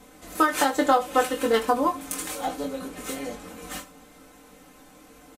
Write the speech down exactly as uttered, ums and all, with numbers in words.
পার্টটা আছে top part একটু দেখাবো।